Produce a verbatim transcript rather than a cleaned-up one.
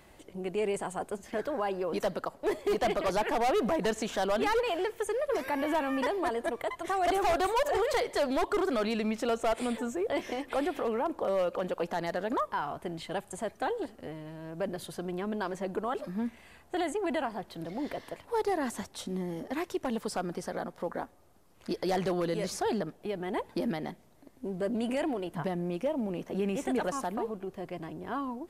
እንግዲህ ሬሳ ሳጥን ስለጡ ዋየው ይጠብቀው ይጠብቀው ዛካባቢ ባይደርስ ይሻላል ያኔ ልፍስነት በቃ እንደዛ ነው የሚለን ማለት ነው ቀጥታ ወደ ደግሞ ሞክሩት ነው ሊል የሚችለው ሳጥኑን ትዚ ቆንጆ ፕሮግራም ቆንጆ ቆይታን ያደረግነው አዎ ትንሽ ረፍት ሰጥቷል በእነሱ ስምኛም እናመሰግናለን ስለዚህ ወደ ራሳችን ደግሞ እንቀጥል ወደ ራሳችን ራኪ ባለፈው ሳምንት የሰራነው ፕሮግራም ያልደወለልሽ ሰው የለም የመነን የመነን በሚገርም ሁኔታ በሚገርም ሁኔታ የኔ ስም ይረሳል ሁሉ ተገናኛው